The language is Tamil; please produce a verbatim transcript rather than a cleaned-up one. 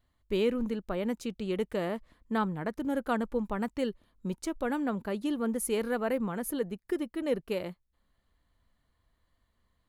பேருந்தில் பயணச்சீட்டு எடுக்க நாம் நடத்துனருக்கு அனுப்பும் பணத்தில் மிச்சப் பணம் நம் கையில் வந்து சேர்ற வரை மனசுல திக்கு திக்குன்னு இருக்கே.